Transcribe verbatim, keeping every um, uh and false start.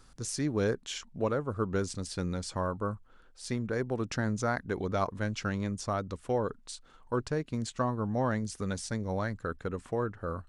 The Sea Witch, whatever her business in this harbor, seemed able to transact it without venturing inside the forts, or taking stronger moorings than a single anchor could afford her.